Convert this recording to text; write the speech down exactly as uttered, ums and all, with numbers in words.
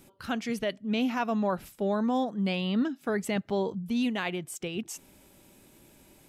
countries that may have a more formal name, for example, the United States.